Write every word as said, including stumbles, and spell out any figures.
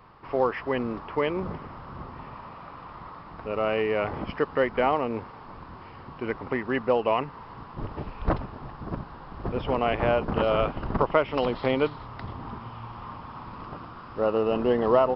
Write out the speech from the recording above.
four Schwinn twin that I uh, stripped right down and did a complete rebuild on. This one I had uh, professionally painted rather than doing a rattle